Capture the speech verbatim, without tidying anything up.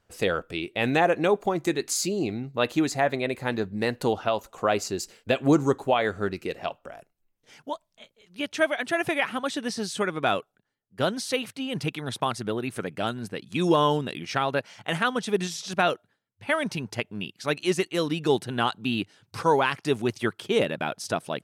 therapy, and that at no point did it seem like he was having any kind of mental health crisis that would require her to get help, Brad. Well, yeah, Trevor, I'm trying to figure out how much of this is sort of about gun safety and taking responsibility for the guns that you own, that your child has, and how much of it is just about parenting techniques. Like, is it illegal to not be proactive with your kid about stuff like